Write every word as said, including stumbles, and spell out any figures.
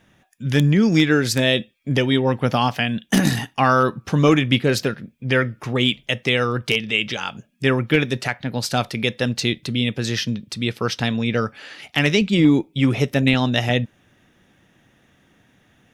The new leaders that that we work with often are promoted because they're they're great at their day-to-day job. They were good at the technical stuff to get them to to be in a position to be a first-time leader. And I think you you hit the nail on the head.